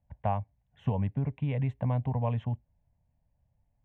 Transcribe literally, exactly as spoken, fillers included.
Suomi pyrkii edistämään turvallisuutta